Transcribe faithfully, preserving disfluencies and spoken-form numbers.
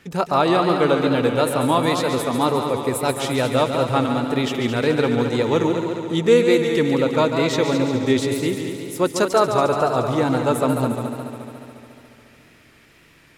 ವಿವಿಧ ಆಯಾಮಗಳಲ್ಲಿ ನಡೆದ ಸಮಾವೇಶದ ಸಮಾರೋಪಕ್ಕೆ ಸಾಕ್ಷಿಯಾದ ಪ್ರಧಾನಮಂತ್ರಿ ಶ್ರೀ ನರೇಂದ್ರ ಮೋದಿ ಅವರು ಇದೇ ವೇದಿಕೆ ಮೂಲಕ ದೇಶವನ್ನು ಉದ್ದೇಶಿಸಿ ಸ್ವಚ್ಛತಾ ಭಾರತ ಅಭಿಯಾನದ ಸಂಬಂಧ